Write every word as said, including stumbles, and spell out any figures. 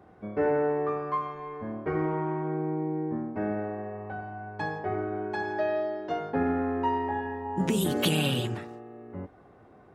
B game.